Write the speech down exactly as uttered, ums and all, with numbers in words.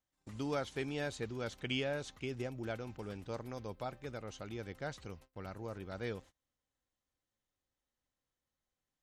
Dúas femias e dúas crías que deambularon polo entorno do Parque da Rosalía de Castro, pola rúa Ribadeo.